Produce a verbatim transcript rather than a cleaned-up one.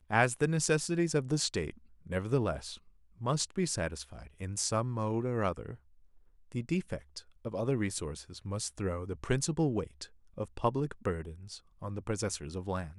as the necessities of the state, nevertheless, must be satisfied in some mode or other, the defect of other resources must throw the principal weight of public burdens on the possessors of land.